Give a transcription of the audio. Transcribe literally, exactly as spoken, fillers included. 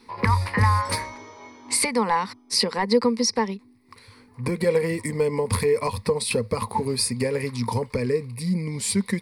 Dans l'art. C'est dans l'art sur Radio Campus Paris. Deux galeries, une même entrée. Hortense, tu as parcouru ces galeries du Grand Palais. Dis-nous ce que